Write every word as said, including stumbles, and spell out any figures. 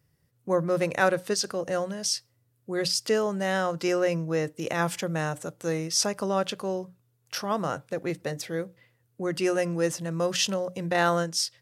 We're moving out of physical illness. We're still now dealing with the aftermath of the psychological trauma that we've been through. We're dealing with an emotional imbalance.